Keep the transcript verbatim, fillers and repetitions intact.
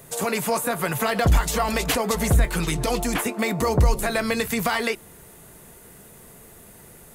twenty-four seven, fly the packs round, make dough every second. We don't do tick, mate, bro, bro, tell him in if he violate.